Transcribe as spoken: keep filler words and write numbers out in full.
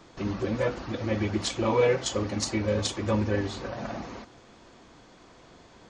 in doing that, maybe a bit slower, so we can see the speedometer is uh,